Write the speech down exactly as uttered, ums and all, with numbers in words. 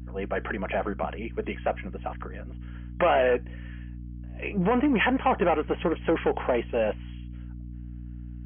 really by pretty much everybody, with the exception of the South Koreans. But one thing we hadn't talked about is the sort of social crisis